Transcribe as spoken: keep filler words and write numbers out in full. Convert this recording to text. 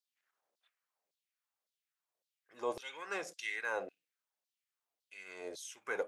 Los dragones que eran eh, súper